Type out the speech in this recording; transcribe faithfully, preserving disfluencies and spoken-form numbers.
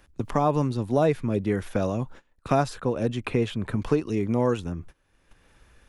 The problems of life, my dear fellow, classical education completely ignores them.